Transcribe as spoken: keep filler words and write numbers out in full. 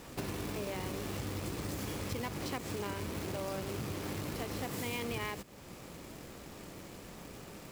Ayan. Sinap-chap na doon. Chap-chap na yan ni Ate.